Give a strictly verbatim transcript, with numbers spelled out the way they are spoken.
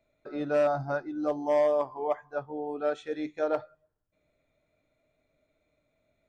لا إله إلا الله وحده لا شريك له